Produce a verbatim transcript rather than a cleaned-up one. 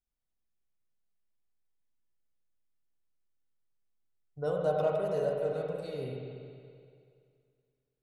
Não dá pra aprender, né? Eu lembro que